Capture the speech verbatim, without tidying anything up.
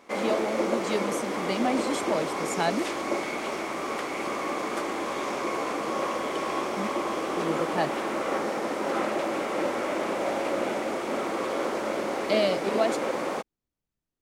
que ao longo do dia eu me sinto bem mais disposta, sabe? Beleza, cara. É, eu acho